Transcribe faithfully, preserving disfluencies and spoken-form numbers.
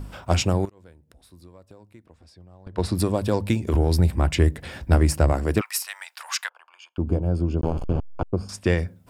až na úroveň posudzovateľky, profesionálnej posudzovateľky rôznych mačiek na výstavách. Vedeli by ste mi troška približiť tú genézu, že vlastne ako ste